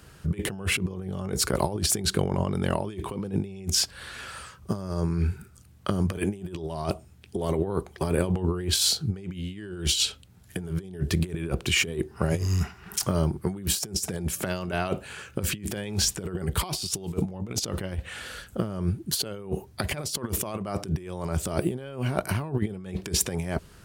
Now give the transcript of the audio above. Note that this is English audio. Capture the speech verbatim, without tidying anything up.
big commercial building on it. It's got all these things going on in there, all the equipment it needs. Um, um, but it needed a lot, a lot of work, a lot of elbow grease, maybe years in the vineyard to get it up to shape, right? Mm. Um, and we've since then found out a few things that are going to cost us a little bit more, but it's okay. Um, so I kind of sort of thought about the deal, and I thought, you know, how, how are we going to make this thing happen?